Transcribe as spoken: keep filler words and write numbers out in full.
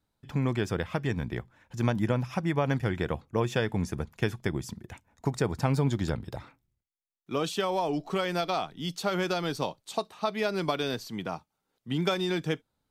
통로 개설에 합의했는데요. 하지만 이런 합의와는 별개로 러시아의 공습은 계속되고 있습니다. 국제부 장성주 기자입니다. 러시아와 우크라이나가 이 차 회담에서 첫 합의안을 마련했습니다. 민간인을 대표